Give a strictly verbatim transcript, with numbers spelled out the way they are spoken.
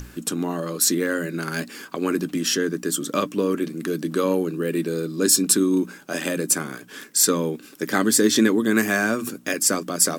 tomorrow. Sierra and I, I wanted to be sure that this was uploaded and good to go and ready to listen to ahead of time. So the conversation that we're going to have at South by Southwest